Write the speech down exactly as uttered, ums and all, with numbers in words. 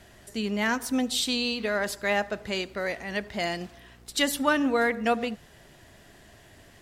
The announcement sheet or a scrap of paper and a pen. It's just one word, no big.